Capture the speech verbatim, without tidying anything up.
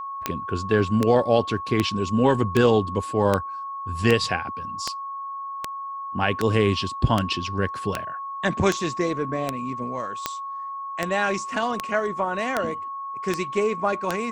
because there's more altercation. There's more of a build before this happens. Michael Hayes just punches Ric Flair. And pushes David Manning even worse. And now he's telling Kerry Von Erich, because he gave Michael Hayes